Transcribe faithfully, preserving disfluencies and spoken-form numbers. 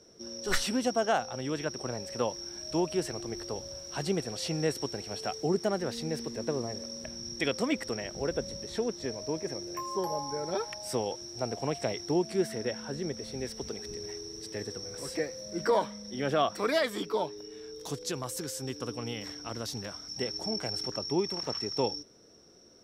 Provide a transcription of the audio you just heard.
ちょっと渋ジャパがあの用事があって来れないんですけど、同級生のトミックと初めての心霊スポットに来ました。オルタナでは心霊スポットやったことないのよ。てかトミックとね、俺たちって小中の同級生なんだよね。そうなんだよな。そうなんで、この機会同級生で初めて心霊スポットに行くっていうね、ちょっとやりたいと思います。オッケー、行こう。行きましょう。とりあえず行こう。こっちをまっすぐ進んでいったところにあるらしいんだよ。で、今回のスポットはどういうところかっていうと、